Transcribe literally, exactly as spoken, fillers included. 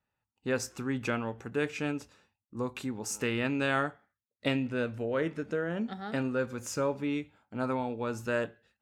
He has three general predictions. Loki will stay in there, in the void that they're in, uh-huh. and live with Sylvie. Another one was that